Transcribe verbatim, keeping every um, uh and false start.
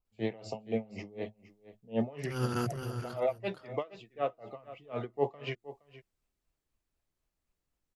fait rassembler, on jouait. Mais moi, je jouais pas attaquant. En fait, de base, j'étais attaquant. Puis à l'époque, quand j'ai